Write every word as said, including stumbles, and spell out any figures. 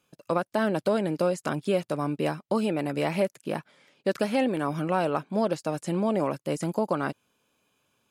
ovat täynnä toinen toistaan kiehtovampia, ohimeneviä hetkiä, jotka helminauhan lailla muodostavat sen moniulotteisen kokonaisuuden.